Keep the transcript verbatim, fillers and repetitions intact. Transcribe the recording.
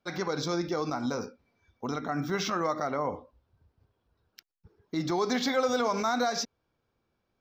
ഇടയ്ക്ക് പരിശോധിക്കാവും നല്ലത്. കൂടുതൽ കൺഫ്യൂഷൻ ഒഴിവാക്കാമല്ലോ. ഈ ജ്യോതിഷികൾ ഇതിൽ ഒന്നാം രാശി